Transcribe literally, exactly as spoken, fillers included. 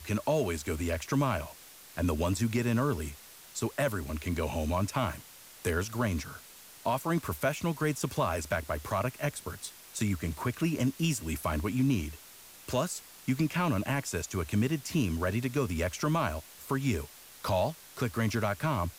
can always go the extra mile, and the ones who get in early so everyone can go home on time. There's Grainger, offering professional-grade supplies backed by product experts so you can quickly and easily find what you need. Plus, you can count on access to a committed team ready to go the extra mile for you. Call, click Grainger dot com,